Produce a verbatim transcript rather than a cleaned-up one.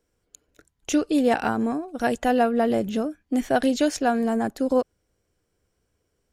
Ĉu ilia amo, rajta laŭ la leĝo, ne fariĝos laŭ la naturo